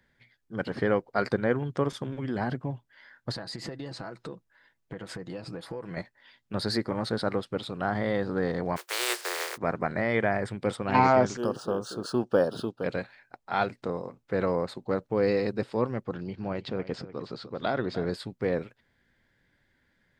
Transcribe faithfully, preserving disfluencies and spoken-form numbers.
Me refiero al tener un torso muy largo, o sea, sí serías alto, pero serías deforme. No sé si conoces a los personajes de One Piece, Barba Negra, es un personaje que Ah, tiene el sí, sí, torso sí. su- súper, súper alto, pero su cuerpo es deforme por el mismo hecho de que su torso es súper largo y se ve súper